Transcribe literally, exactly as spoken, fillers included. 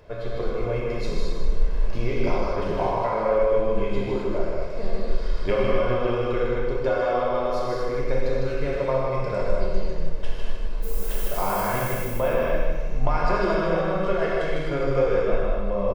त्याची प्रतिमा तीच की एक गावाची पावकाळा घ्यायची गोष्ट आहे. जेव्हा मी माझ्या मुलांकडे बघतो त्यावेळेला मला असं वाटतं की त्यांच्या दृष्टीने आता मला मित्र आहे. आणि माझ्या लग्नानंतर ॲक्च्युली खरं तर आहे ना